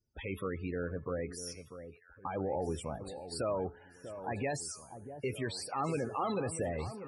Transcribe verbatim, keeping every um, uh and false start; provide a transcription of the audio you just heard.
pay for a heater if it breaks, I will always rent. So I guess if you're, I'm gonna, I'm gonna say